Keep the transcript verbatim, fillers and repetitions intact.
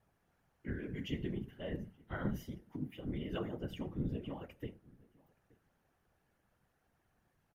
Le budget deux mille treize a ainsi confirmé les orientations que nous avions actées.